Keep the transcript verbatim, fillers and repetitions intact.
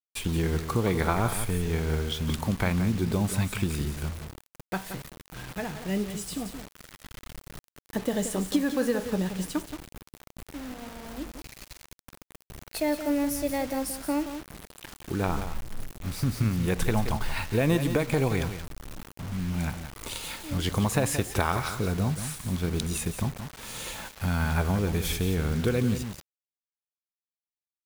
Je suis euh, chorégraphe et euh, j'ai une compagnie de danse inclusive. Parfait. Voilà, là une question intéressante. Qui veut poser la première question ? euh, oui. Tu as commencé la danse quand ? Oula, il y a très longtemps. L'année du baccalauréat. Voilà. Donc j'ai commencé assez tard la danse, donc j'avais dix-sept ans. Euh, avant j'avais fait euh, de la musique.